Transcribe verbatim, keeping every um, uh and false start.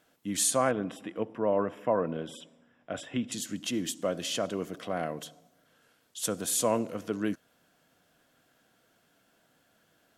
You silence the uproar of foreigners as heat is reduced by the shadow of a cloud. So the song of the roof